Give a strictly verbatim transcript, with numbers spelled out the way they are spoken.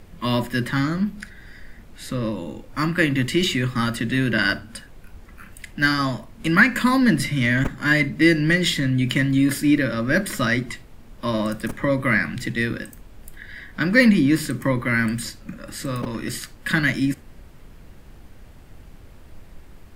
of the time. So I'm going to teach you how to do that. Now in my comments here, I did mention you can use either a website or the program to do it. I'm going to use the programs, so it's kind of easy.